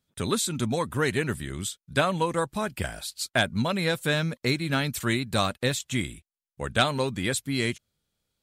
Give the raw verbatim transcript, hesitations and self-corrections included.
To listen to more great interviews, download our podcasts at money f m eight nine three dot s g or download the S B H